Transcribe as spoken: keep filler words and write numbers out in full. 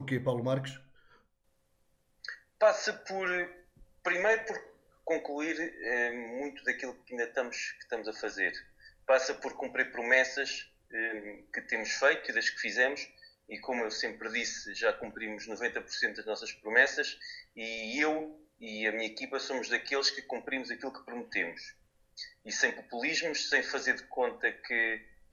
O quê, Paulo Marques? Passa por, primeiro, por concluir eh, muito daquilo que ainda estamos, que estamos a fazer. Passa por cumprir promessas eh, que temos feito e das que fizemos, e como eu sempre disse, já cumprimos noventa por cento das nossas promessas, e eu e a minha equipa somos daqueles que cumprimos aquilo que prometemos. E sem populismos, sem fazer de conta que